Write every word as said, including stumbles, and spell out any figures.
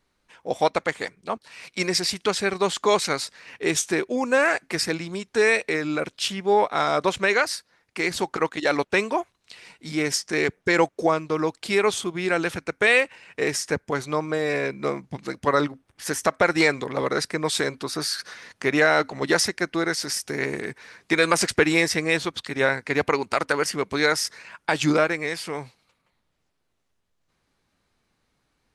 o J P G, ¿no? Y necesito hacer dos cosas. Este, una, que se limite el archivo a dos megas, que eso creo que ya lo tengo. Y este, pero cuando lo quiero subir al F T P, este, pues no me, no, por por algo, se está perdiendo. La verdad es que no sé. Entonces quería, como ya sé que tú eres, este, tienes más experiencia en eso, pues quería, quería preguntarte a ver si me podías ayudar en eso.